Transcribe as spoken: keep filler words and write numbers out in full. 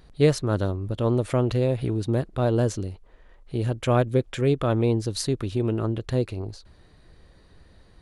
Yes, madame, but on the frontier he was met by Leslie. He had tried victory by means of superhuman undertakings.